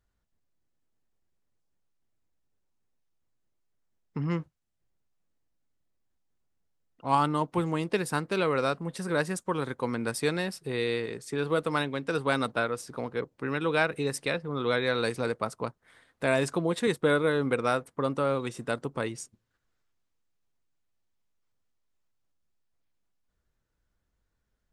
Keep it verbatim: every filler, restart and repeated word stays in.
Ujú. Ah, no, pues muy interesante, la verdad. Muchas gracias por las recomendaciones. Eh, sí les voy a tomar en cuenta, les voy a anotar. Así como que, en primer lugar, ir a esquiar, en segundo lugar, ir a la isla de Pascua. Te agradezco mucho y espero en verdad pronto visitar tu país.